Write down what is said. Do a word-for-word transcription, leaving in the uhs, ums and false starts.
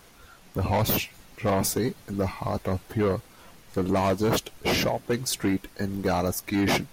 The Horststrasse, in the heart of Buer, is the largest shopping street in Gelsenkirchen.